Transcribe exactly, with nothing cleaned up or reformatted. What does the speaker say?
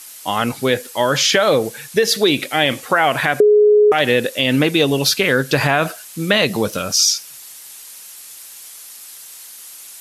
On with our show. This week, I am proud, happy, excited, and maybe a little scared to have Meg with us.